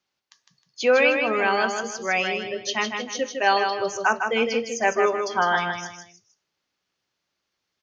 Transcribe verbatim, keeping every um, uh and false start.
During Morales' reign, the championship belt was updated several times.